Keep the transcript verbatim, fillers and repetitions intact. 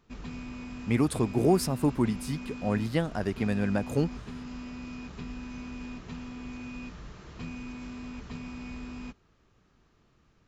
Mais l'autre grosse info politique en lien avec Emmanuel Macron,